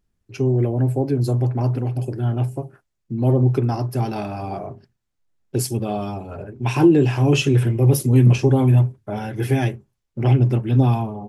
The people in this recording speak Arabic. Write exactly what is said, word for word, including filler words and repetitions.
شو لو انا فاضي نظبط ميعاد نروح ناخد لنا لفه. المره ممكن نعدي على اسمه ده محل الحواوشي اللي في امبابة، اسمه ايه المشهور قوي ده، آه، الرفاعي. نروح نضرب لنا